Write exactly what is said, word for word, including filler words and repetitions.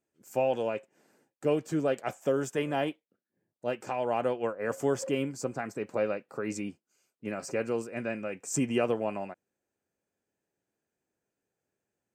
fall to like go to like a Thursday night, like Colorado or Air Force game. Sometimes they play like crazy, you know, schedules, and then like see the other one on like